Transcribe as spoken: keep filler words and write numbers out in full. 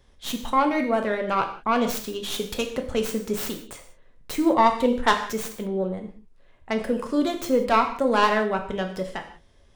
She pondered whether or not honesty should take the place of deceit, too often practiced in women, and concluded to adopt the latter weapon of defense.